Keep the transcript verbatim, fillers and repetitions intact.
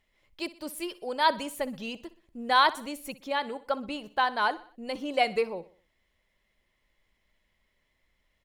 ਕੀ ਤੁਸੀਂ ਉਨ੍ਹਾਂ ਦੀ ਸੰਗੀਤ ਨਾਚ ਦੀ ਸਿੱਖਿਆ ਨੂੰ ਗੰਭੀਰਤਾ ਨਾਲ ਨਹੀਂ ਲੈਂਦੇ ਹੋ?